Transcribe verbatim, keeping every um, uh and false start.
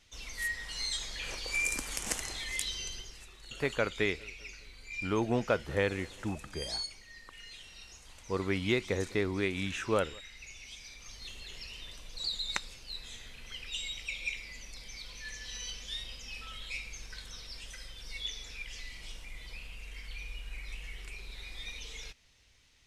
करते लोगों का धैर्य टूट गया और वे ये कहते हुए ईश्वर